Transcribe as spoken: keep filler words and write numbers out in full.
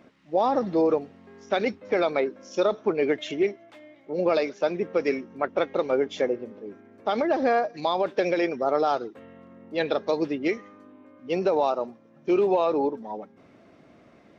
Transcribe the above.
வாரந்தோறும் சனிக்கிழமை சிறப்பு நிகழ்ச்சியில் உங்களை சந்திப்பதில் மற்றற்ற மகிழ்ச்சி அடைகின்றேன். தமிழக மாவட்டங்களின் வரலாறு என்ற பகுதியில் இந்த வாரம் திருவாரூர் மாவட்டம்.